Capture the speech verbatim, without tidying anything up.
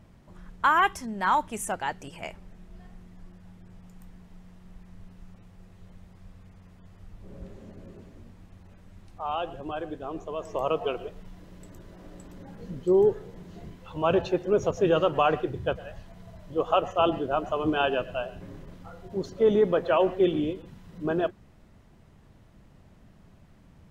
आठ नाव की सौगाती है। आज हमारे विधानसभा सोहरतगढ़ में जो हमारे क्षेत्र में सबसे ज़्यादा बाढ़ की दिक्कत है, जो हर साल विधानसभा में आ जाता है, उसके लिए बचाव के लिए मैंने